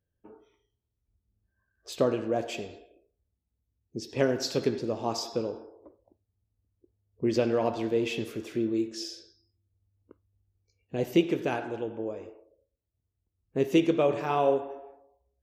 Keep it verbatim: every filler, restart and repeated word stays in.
started retching. His parents took him to the hospital, where he's under observation for three weeks. And I think of that little boy. And I think about how